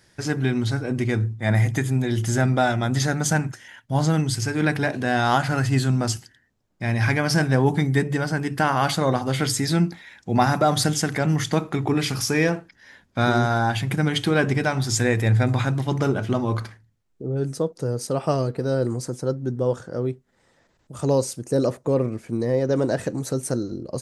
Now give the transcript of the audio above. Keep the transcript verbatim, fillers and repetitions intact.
مناسب للمسلسلات قد كده، يعني حته ان الالتزام بقى ما عنديش مثلا. معظم المسلسلات يقول لك لا ده عشرة سيزون مثلا، يعني حاجه مثلا ذا ووكينج ديد دي مثلا، دي بتاع عشرة ولا حداشر سيزون، ومعاها بقى مسلسل كان مشتق لكل شخصيه. مم. فعشان كده ماليش تقول قد كده على المسلسلات، يعني فاهم، بحب افضل الافلام اكتر. بالظبط الصراحة كده المسلسلات بتبوخ قوي، وخلاص بتلاقي الأفكار في النهاية دايما آخر مسلسل